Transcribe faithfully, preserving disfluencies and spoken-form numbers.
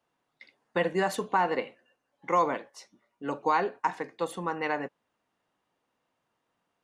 Perdió a su padre, Robert, lo cual afectó su manera de pensar.